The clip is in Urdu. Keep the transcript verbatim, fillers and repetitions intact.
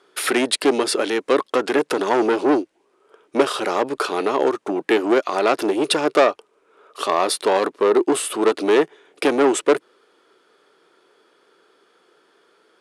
فریج کے مسئلے پر قدرے تناؤ میں ہوں۔ میں خراب کھانا اور ٹوٹے ہوئے آلات نہیں چاہتا، خاص طور پر اس صورت میں کہ میں اس پر